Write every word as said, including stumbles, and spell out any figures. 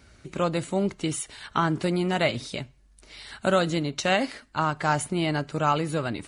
Prodefunctis Antonjina Rejhe. Rođeni Čeh, a kasnije naturalizovani